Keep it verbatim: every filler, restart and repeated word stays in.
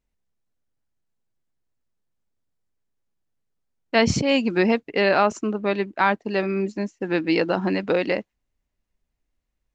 Ya şey gibi hep e, aslında böyle ertelememizin sebebi ya da hani böyle